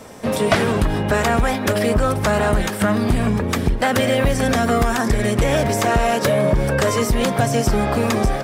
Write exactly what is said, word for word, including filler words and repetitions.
To you, but I went no we go far away from you. That be the reason I go on to the day beside you. Cause it's sweet, but it's so cool.